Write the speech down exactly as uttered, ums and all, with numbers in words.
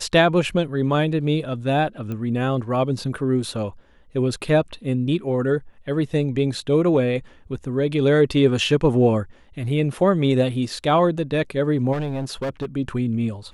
establishment reminded me of that of the renowned Robinson Crusoe. It was kept in neat order, everything being stowed away with the regularity of a ship of war, and he informed me that he scoured the deck every morning and swept it between meals.